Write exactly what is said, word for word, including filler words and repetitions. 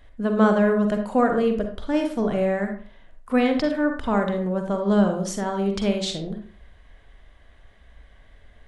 The mother, with a courtly but playful air, granted her pardon with a low salutation.